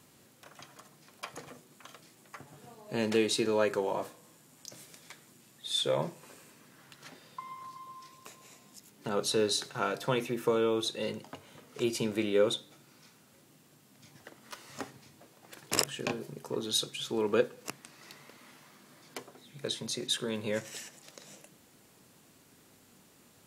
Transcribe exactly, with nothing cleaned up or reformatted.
And there you see the light go off. So now it says uh, twenty-three photos and eighteen videos. Actually, let me close this up just a little bit so you guys can see the screen here.